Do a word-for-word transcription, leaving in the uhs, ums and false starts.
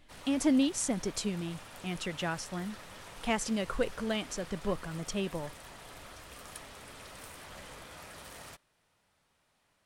Aunt Anise sent it to me, answered Jocelyn, casting a quick glance at the book on the table.